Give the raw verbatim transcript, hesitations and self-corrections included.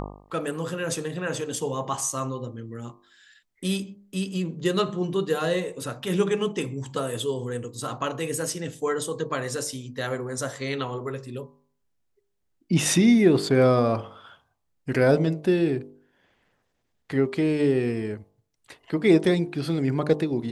cambiando generación en generación, eso va pasando también, ¿verdad? Y, y, y yendo al punto ya de, o sea, ¿qué es lo que no te gusta de esos Breno? O sea, aparte de que sea sin esfuerzo, ¿te parece así, te da vergüenza ajena o algo por el estilo? Y sí, o sea, realmente creo que creo que entra incluso en la misma categoría